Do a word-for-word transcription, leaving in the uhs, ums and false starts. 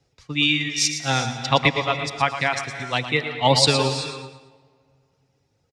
Please um, tell people about this podcast if you like it. Also,